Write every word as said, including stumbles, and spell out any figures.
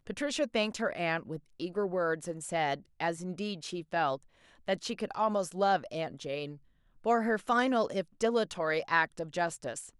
Patricia thanked her aunt with eager words and said, as indeed she felt, that she could almost love Aunt Jane for her final, if dilatory, act of justice.